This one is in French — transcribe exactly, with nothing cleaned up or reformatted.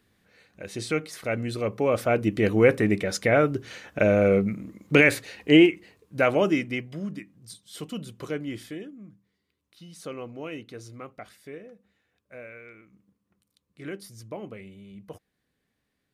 C'est sûr qu'il ne se amusera pas à faire des pirouettes et des cascades. Euh, bref, et d'avoir des, des bouts, des, surtout du premier film, qui, selon moi, est quasiment parfait. Euh, et là, tu te dis, bon, ben, pourquoi?